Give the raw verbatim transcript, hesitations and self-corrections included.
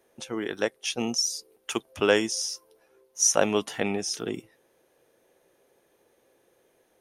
Parliamentary elections took place simultaneously.